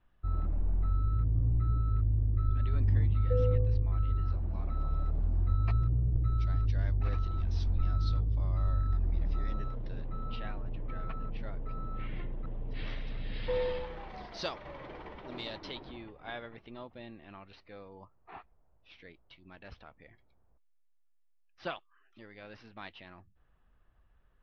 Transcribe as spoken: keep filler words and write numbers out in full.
I do encourage you guys to get this mod. It is a lot of fun. Try and drive with, and you gotta swing out so far. And, I mean, if you're into the, the challenge of driving the truck. So, let me uh, take you. I have everything open, and I'll just go straight to my desktop here. So, here we go. This is my channel.